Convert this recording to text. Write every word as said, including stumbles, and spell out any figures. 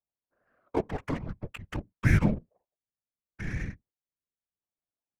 aportar un poquito, pero eh,